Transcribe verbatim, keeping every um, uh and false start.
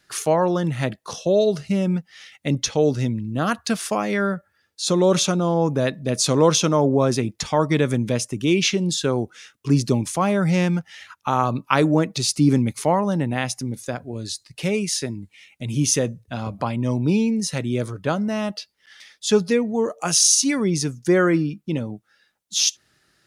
McFarlane had called him and told him not to fire Solórzano, that, that Solórzano was a target of investigation, so please don't fire him. Um, I went to Stephen McFarlane and asked him if that was the case, and, and he said uh, by no means had he ever done that. So there were a series of very, you know, st-